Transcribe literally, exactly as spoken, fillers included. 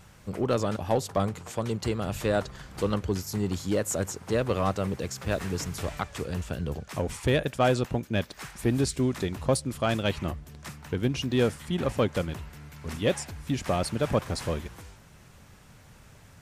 oder seine Hausbank von dem Thema erfährt, sondern positioniere dich jetzt als der Berater mit Expertenwissen zur aktuellen Veränderung. Auf fair advisor punkt net findest du den kostenfreien Rechner. Wir wünschen dir viel Erfolg damit. Und jetzt viel Spaß mit der Podcast-Folge.